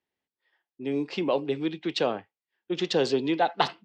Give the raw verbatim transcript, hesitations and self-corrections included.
Nhưng khi mà ông đến với Đức Chúa Trời, Đức Chúa Trời dường như đã đặt